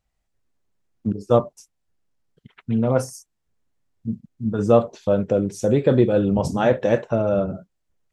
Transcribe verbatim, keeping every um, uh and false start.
بالظبط. انما الس- بالظبط، فانت السبيكه بيبقى المصنعيه بتاعتها